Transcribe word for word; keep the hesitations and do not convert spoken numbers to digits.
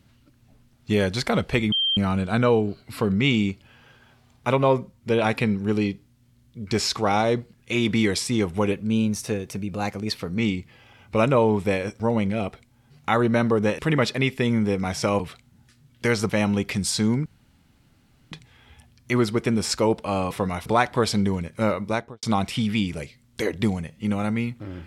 Yeah, just kind of piggybacking on it. I know for me, I don't know that I can really describe A, B, or C of what it means to, to be black, at least for me. But I know that growing up, I remember that pretty much anything that myself, there's the family consumed, it was within the scope of, for my black person doing it, uh, black person on T V, like they're doing it. You know what I mean? Mm.